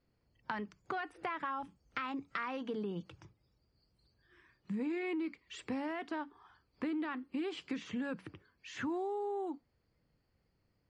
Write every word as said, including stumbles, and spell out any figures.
und kurz darauf ein Ei gelegt. Wenig später bin dann ich geschlüpft. Schuh!